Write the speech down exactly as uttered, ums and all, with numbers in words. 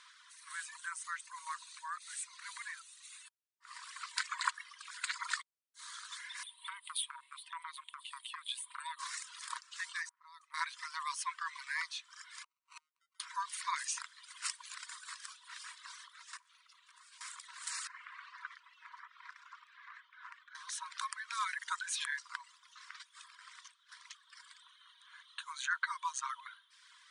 O vizinho já faz pra lá com o quarto e subiu bonito. Aí, pessoal, mostrar mais um pouquinho aqui ó, de estrago. O que é estrago? Na área de preservação permanente. O que o porco faz? Não é o tamanho da área que tá desse jeito, não. Que uns dias acaba as águas.